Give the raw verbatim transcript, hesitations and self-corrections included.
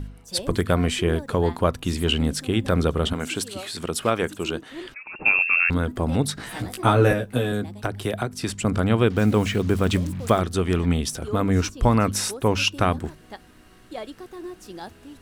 Spotykamy się koło kładki zwierzynieckiej. Tam zapraszamy wszystkich z Wrocławia, którzy pomóc, ale e, takie akcje sprzątaniowe będą się odbywać w bardzo wielu miejscach. Mamy już ponad sto sztabów.